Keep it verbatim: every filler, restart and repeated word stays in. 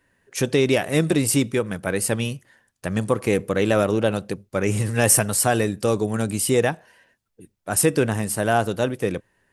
Yo te diría, en principio, me parece a mí, también porque por ahí la verdura no te, por ahí en una de esas no sale del todo como uno quisiera, hacete unas ensaladas total, ¿viste?